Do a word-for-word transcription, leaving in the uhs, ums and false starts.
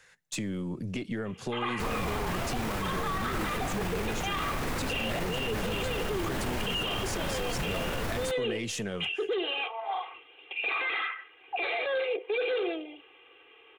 to get your employees on board, the team on board, really fits in the industry. It's just managing those principles and processes, the explanation of